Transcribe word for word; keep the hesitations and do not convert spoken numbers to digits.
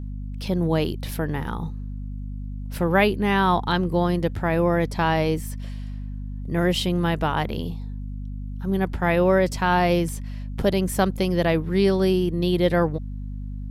can wait for now. For right now, I'm going to prioritize nourishing my body. I'm going to prioritize putting something that I really needed or